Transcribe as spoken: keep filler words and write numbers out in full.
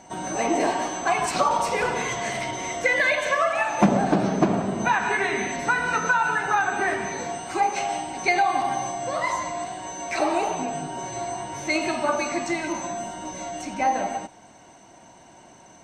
Linda, I told you. Didn't I tell you? Back it in. Press the battering ram again. Quick, get on. What? Come with me. Think of what we could do together.